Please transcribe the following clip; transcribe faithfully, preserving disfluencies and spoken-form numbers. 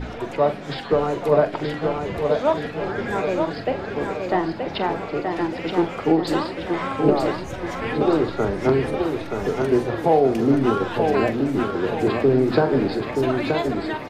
To try to describe what actually drives, what actually drives. How they respectful stand for charity, stand for good causes, good causes. It's all the same, and it's all the same. And there's a whole meaning, the whole meaning of it. It's doing exactly this, it's doing exactly this.